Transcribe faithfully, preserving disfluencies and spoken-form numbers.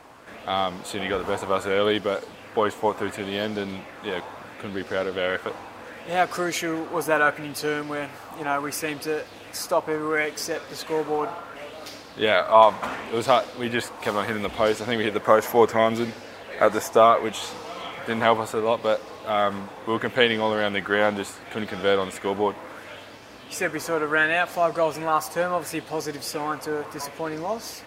Um, Sydney got the best of us early, but boys fought through to the end, and yeah, couldn't be proud of our effort. How crucial was that opening term where, you know, we seemed to stop everywhere except the scoreboard? Yeah, um, it was hard. We just kept on hitting the post. I think we hit the post four times in, at the start, which didn't help us a lot, but um, we were competing all around the ground, just couldn't convert on the scoreboard. You said we sort of ran out, five goals in the last term, obviously a positive sign to a disappointing loss.